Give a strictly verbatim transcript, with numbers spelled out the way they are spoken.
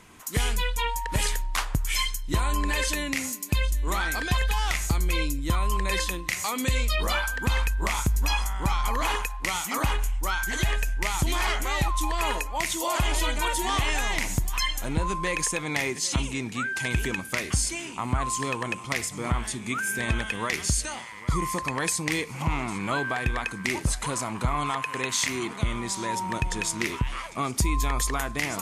Young, young nation, right? I mean, young nation. I mean, rock, rock, rock, rock, rock, rock, rock, rock, rock, rock. Man, what you want? What you want? What you want? Another bag of seven eights. I'm getting geek, can't feel my face. I might as well run the place, but I'm too geek to stand up and race. Who the fuck I'm racing with? Hmm, nobody like a bitch. Cause I'm gone off of that shit, and this last blunt just lit. Um, T. John, slide down.